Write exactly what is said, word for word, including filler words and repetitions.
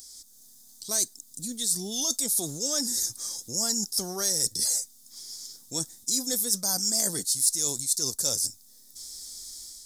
Like, you just looking for one one thread. One, even if it's by marriage, you still you still a cousin.